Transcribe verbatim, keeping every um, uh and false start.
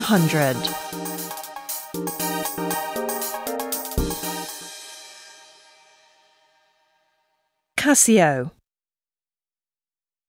hundred, Casio,